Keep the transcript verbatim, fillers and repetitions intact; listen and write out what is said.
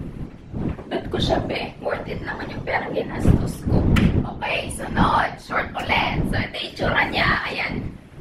Bet ko siya, be. Worth it naman yung perang ginastos ko. Okay, sunod. Short ulit. So, ito yung itsura niya. Ayan.